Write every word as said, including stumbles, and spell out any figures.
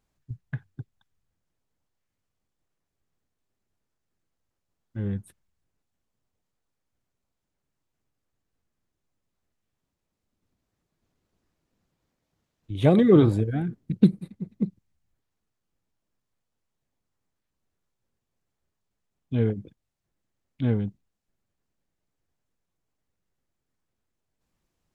Evet. Yanıyoruz ya. Evet. Evet.